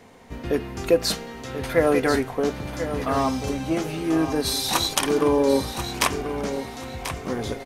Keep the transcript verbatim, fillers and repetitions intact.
it gets fairly dirty quick. Um, they give you this little, little, where is it?